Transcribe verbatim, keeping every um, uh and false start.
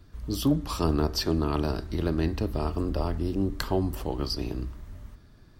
Supranationale Elemente waren dagegen kaum vorgesehen.